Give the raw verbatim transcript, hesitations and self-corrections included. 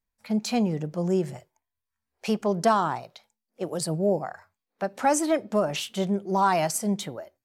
continue to believe it. People died. It was a war. But President Bush didn't lie us into it.